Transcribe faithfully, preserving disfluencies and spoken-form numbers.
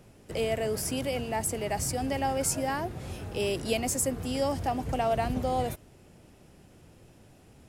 Eh, reducir la aceleración de la obesidad eh, y en ese sentido estamos colaborando de